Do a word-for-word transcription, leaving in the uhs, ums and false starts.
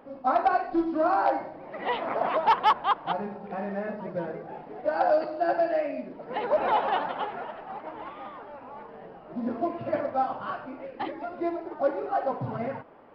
I like to drive. I didn't, I didn't answer that. Go lemonade. You don't care about hockey. You just give it. Are you like a plant?